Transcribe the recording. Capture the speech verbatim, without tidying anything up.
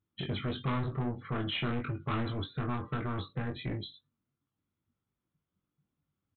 She is responsible for ensuring compliance with several federal statutes.